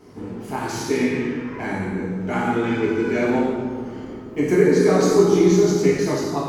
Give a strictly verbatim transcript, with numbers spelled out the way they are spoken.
fasting and battling with the devil. In today's gospel, Jesus takes us up